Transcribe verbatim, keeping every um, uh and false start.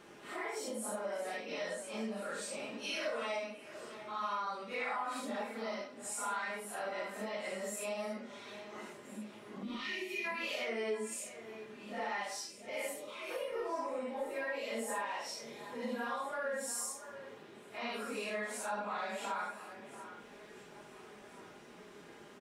printed some of those ideas in the first game. Either way, um, there are some definite signs of Infinite in this game. My theory is that, it's, I think the more believable theory is that the developers and creators of BioShock